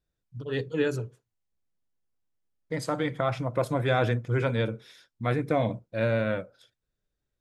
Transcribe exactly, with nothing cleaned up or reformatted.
Bele- Beleza. Quem sabe eu encaixo na próxima viagem para o Rio de Janeiro. Mas então, é,